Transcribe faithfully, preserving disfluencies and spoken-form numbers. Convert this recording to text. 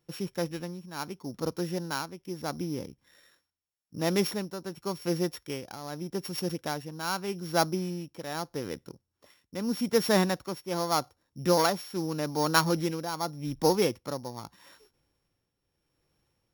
našich každodenních návyků, protože návyky zabíjejí. Nemyslím to teďko fyzicky, ale víte, co se říká, že návyk zabíjí kreativitu. Nemusíte se hnedko stěhovat do lesu nebo na hodinu dávat výpověď, pro boha.